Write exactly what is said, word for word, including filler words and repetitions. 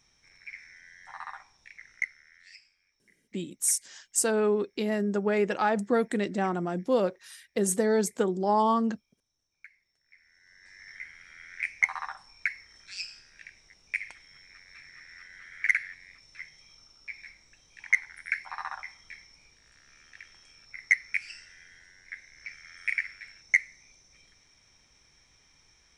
beats. So in the way that I've broken it down in my book is there is the long